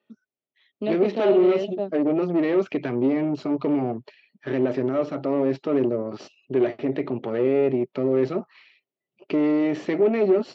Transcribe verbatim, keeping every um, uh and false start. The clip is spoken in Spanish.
No he Yo he visto escuchado de algunos eso. algunos videos que también son como relacionados a todo esto de los de la gente con poder y todo eso, que según ellos